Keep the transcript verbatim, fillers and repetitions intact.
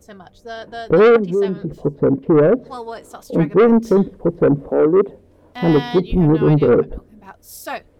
so much. The the, the twenty-seventh. Well, well, it starts to drag a bit. And what are you talking about? So,